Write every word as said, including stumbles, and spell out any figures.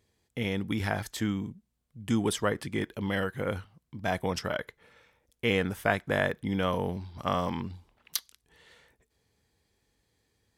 and we have to do what's right to get America back on track. And the fact that, you know, um,